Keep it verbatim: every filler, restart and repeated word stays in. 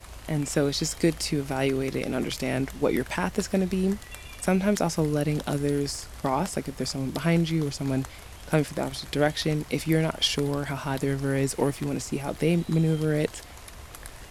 And so it's just good to evaluate it and understand what your path is going to be. Sometimes also letting others cross, like if there's someone behind you or someone coming from the opposite direction, if you're not sure how high the river is or if you want to see how they maneuver it,